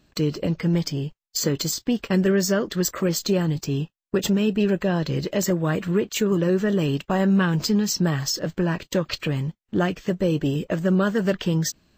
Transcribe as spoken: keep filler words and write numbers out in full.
in committee, so to speak, and the result was Christianity, which may be regarded as a white ritual overlaid by a mountainous mass of black doctrine, like the baby of the mother that kings